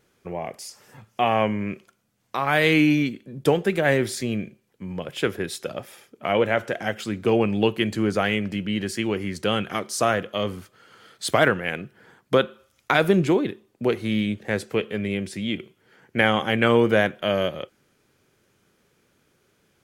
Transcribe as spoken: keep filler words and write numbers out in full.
Watts. Um, I don't think I have seen much of his stuff. I would have to actually go and look into his I M D B to see what he's done outside of Spider-Man. But I've enjoyed what he has put in the M C U. Now, I know that uh,